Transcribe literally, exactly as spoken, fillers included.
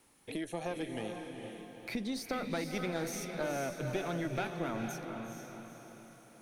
Thank you for having me. Could you start by giving us uh, a bit on your background?